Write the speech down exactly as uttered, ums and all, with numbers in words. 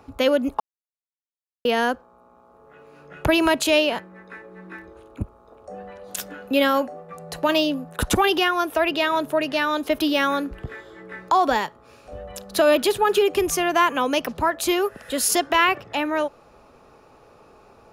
they would uh, pretty much a, you know, twenty, twenty gallon, thirty gallon, forty gallon, fifty gallon, all that. So I just want you to consider that, and I'll make a part two. Just sit back and relax.